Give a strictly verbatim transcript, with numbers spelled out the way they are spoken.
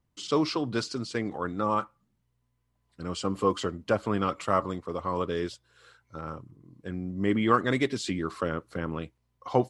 social distancing or not, I know some folks are definitely not traveling for the holidays, um, and maybe you aren't going to get to see your fam- family. Hope